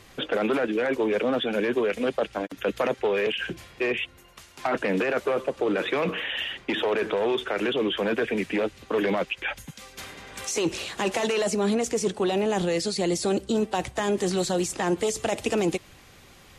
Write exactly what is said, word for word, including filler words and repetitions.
esperando la ayuda del gobierno nacional y del gobierno departamental para poder eh, atender a toda esta población y sobre todo buscarle soluciones definitivas a la problemática. Sí, alcalde, las imágenes que circulan en las redes sociales son impactantes, los habitantes prácticamente